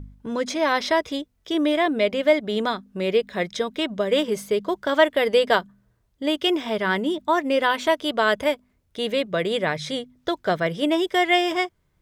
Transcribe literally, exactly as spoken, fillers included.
मुझे आशा थी कि मेरा मेडी-वेल बीमा मेरे खर्चों के बड़े हिस्से को कवर कर देगा, लेकिन हैरानी और निराशा की बात है कि वे बड़ी राशि तो कवर ही नहीं कर रहे हैं।